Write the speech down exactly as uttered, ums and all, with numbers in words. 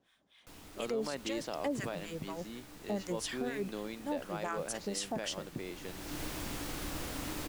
Although my days are occupied and busy, it is fulfilling knowing that my work has an impact on the patient.